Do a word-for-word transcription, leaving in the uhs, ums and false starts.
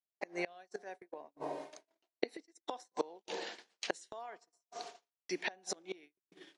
in the eyes of everyone. If it is possible, as far as it depends on you,